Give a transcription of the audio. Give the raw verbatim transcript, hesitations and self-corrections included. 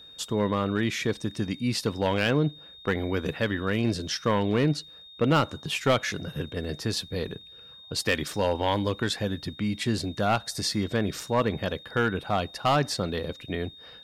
Storm Henri shifted to the east of Long Island, bringing with it heavy rains and strong winds, but not the destruction that had been anticipated. A steady flow of onlookers headed to beaches and docks to see if any flooding had occurred at high tide Sunday afternoon,